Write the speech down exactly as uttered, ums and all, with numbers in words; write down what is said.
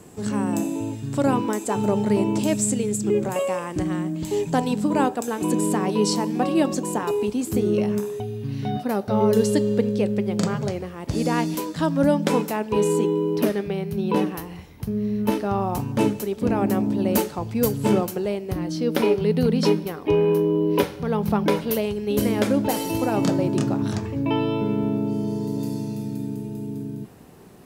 ค่ะพวกเรามาจากโรงเรียนเทพศิรินทร์สมุทรปราการนะคะตอนนี้พวกเรากำลังศึกษาอยู่ชั้นมัธยมศึกษาปีที่สี่ค่ะพวกเราก็รู้สึกเป็นเกียรติเป็นอย่างมากเลยนะคะที่ได้เข้ามาร่วมโครงการมิวสิกทัวร์นาเมนต์นี้นะคะก็วันนี้พวกเรานำเพลงของพี่วงฟลอมมาเล่นนะคะชื่อเพลงฤดูที่ฉันเหงามาลองฟังเพลงนี้ในรูปแบบของพวกเรากันเลยดีกว่าค่ะ